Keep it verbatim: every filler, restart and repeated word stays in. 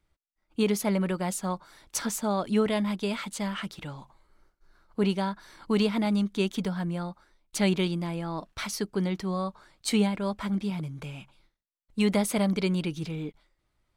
예루살렘으로 가서 쳐서 요란하게 하자 하기로 우리가 우리 하나님께 기도하며 저희를 인하여 파수꾼을 두어 주야로 방비하는데 유다 사람들은 이르기를